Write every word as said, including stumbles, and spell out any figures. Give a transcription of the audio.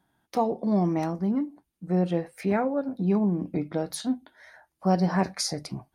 Tal oanmeldingen wurde fjouwer jûnen útlutsen foar de harksitting.